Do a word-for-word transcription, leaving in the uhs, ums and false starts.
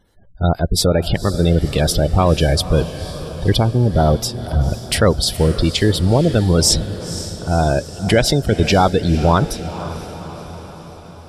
uh, episode. I can't remember the name of the guest. I apologize, but they were talking about uh, tropes for teachers, and one of them was uh, dressing for the job that you want.